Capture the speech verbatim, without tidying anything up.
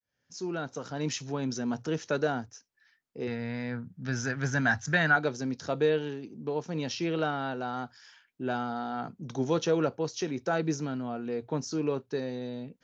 צאו לצרכנים שבועים, זה מטריף את הדעת, וזה, וזה מעצבן. אגב, זה מתחבר באופן ישיר ל, ל, לתגובות שהיו לפוסט של איתי בזמנו, על קונסולות